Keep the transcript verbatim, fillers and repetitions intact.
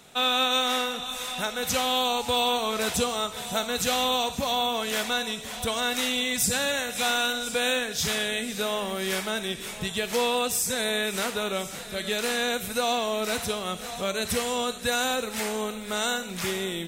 همه جا بار تو هم، همه جا پای منی، تو انیس قلب شیدای منی. دیگه قصه ندارم تا گرفتار تو هم، کار تو درمون من بیم.